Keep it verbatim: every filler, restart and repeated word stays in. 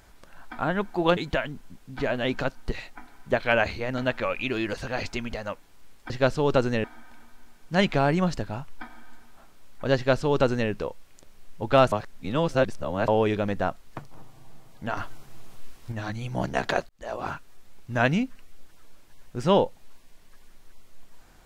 あの子がいたんじゃないかって。だから部屋の中をいろいろ探してみたの。私がそう尋ねる。何かありましたか？私がそう尋ねると、お母さんは昨日サービスの顔をゆがめた。な、何もなかったわ。何？嘘。